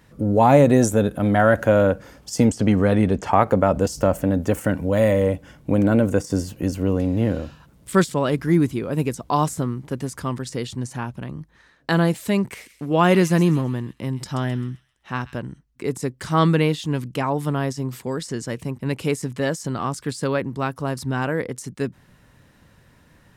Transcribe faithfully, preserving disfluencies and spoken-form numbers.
why it is that America seems to be ready to talk about this stuff in a different way when none of this is, is really new. First of all, I agree with you. I think it's awesome that this conversation is happening. And I think, why does any moment in time happen? It's a combination of galvanizing forces. I think in the case of this and Oscar So White and Black Lives Matter, it's the